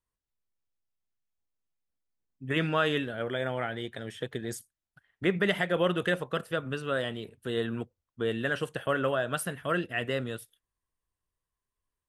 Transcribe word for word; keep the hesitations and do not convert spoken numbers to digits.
جرين مايل، الله ينور عليك، انا مش فاكر الاسم. جه في بالي حاجه برضو كده فكرت فيها بالنسبه يعني في المك... اللي انا شفت حوار اللي هو مثلا حوار الاعدام يا اسطى.